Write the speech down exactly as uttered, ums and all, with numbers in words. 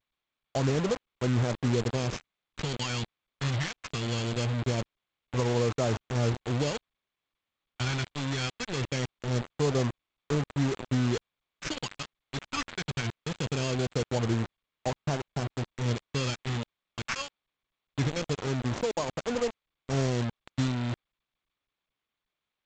on the end of it when you have the, uh, the mass full oil in here. So uh, we'll go ahead and grab a little of those guys as well. And then if we uh, look at those guys and throw them into the full oil, it's not something else that take one of these all target constants and throw that in like so. You can enter in the full oil for end of it, and the